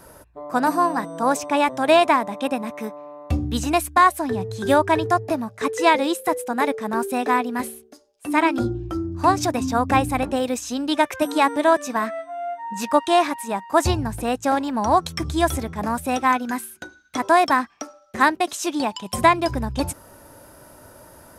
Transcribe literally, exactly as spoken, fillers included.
この本は投資家やトレーダーだけでなく、ビジネスパーソンや起業家にとっても価値ある一冊となる可能性があります。さらに、本書で紹介されている心理学的アプローチは、自己啓発や個人の成長にも大きく寄与する可能性があります。例えば、完璧主義や決断力の欠